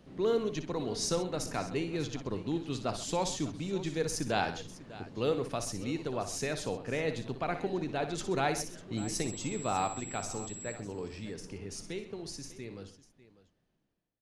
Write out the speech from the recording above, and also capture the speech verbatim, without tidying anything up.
Plano de promoção das cadeias de produtos da Sociobiodiversidade. O plano facilita o acesso ao crédito para comunidades rurais e incentiva a aplicação de tecnologias que respeitam os sistemas